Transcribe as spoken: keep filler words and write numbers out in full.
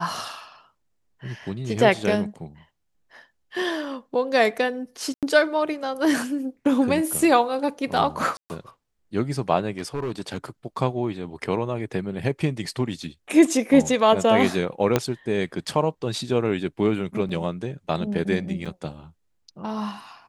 아, 아니, 본인이 진짜 헤어지자 약간 해놓고. 뭔가 약간 진절머리 나는 로맨스 그니까. 영화 같기도 하고. 어, 진짜. 여기서 만약에 서로 이제 잘 극복하고 이제 뭐 결혼하게 되면 해피엔딩 스토리지. 그지, 어, 그지, 그냥 딱 맞아. 이제 어렸을 때 그 철없던 시절을 이제 보여주는 그런 음, 영화인데 나는 음, 배드 음, 음. 엔딩이었다. 아.